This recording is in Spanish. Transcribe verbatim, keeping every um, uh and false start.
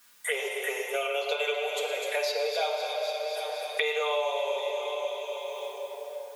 Este, no, no tolero mucho la eficacia del agua, pero